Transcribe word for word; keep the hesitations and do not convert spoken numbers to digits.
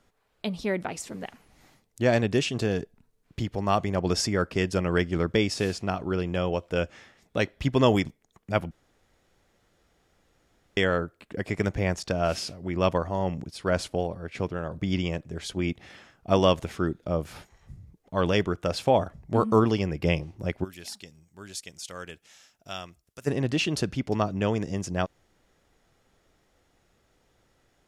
and hear advice from them. Yeah, in addition to people not being able to see our kids on a regular basis, not really know what the, like, people know we have a, they're a kick in the pants to us. We love our home. It's restful. Our children are obedient. They're sweet. I love the fruit of our labor thus far. We're mm-hmm. early in the game. Like, we're just getting, we're just getting started. Um, but then in addition to people not knowing the ins and outs,